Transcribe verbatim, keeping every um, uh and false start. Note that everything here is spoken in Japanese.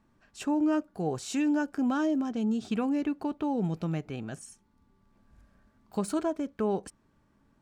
小学校就学前までに広げることを求めています。子育てと